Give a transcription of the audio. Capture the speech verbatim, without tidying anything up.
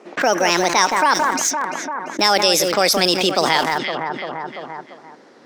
program without problems. Nowadays, of course, many people have